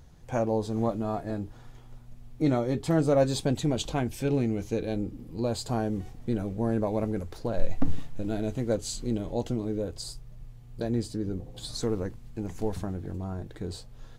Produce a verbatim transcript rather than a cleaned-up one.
pedals and whatnot, and you know, it turns out I just spend too much time fiddling with it and less time, you know, worrying about what I'm going to play. And, and I think that's, you know, ultimately that's that needs to be the sort of like in the forefront of your mind, because